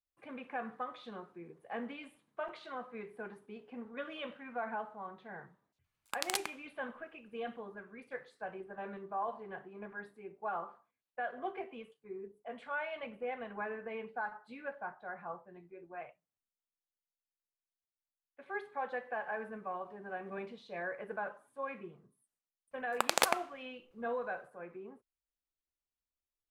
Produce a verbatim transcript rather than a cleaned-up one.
can become functional foods. And these functional foods, so to speak, can really improve our health long term. I'm going to give you some quick examples of research studies that I'm involved in at the University of Guelph that look at these foods and try and examine whether they in fact do affect our health in a good way. The first project that I was involved in that I'm going to share is about soybeans. So now you probably know about soybeans.